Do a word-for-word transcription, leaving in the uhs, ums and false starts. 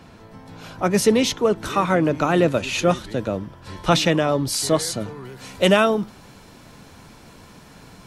Agus in iscuil cahar na gaiileh sreacht agam, tá sé nám sosa, in nám